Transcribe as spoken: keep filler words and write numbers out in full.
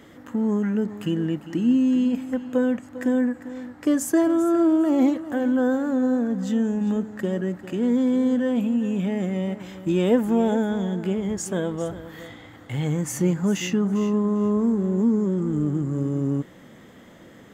फूल खिलती है पढ़कर के सल्ले अला झूम कर के रही है ये वागे सवा। ऐसी खुशबू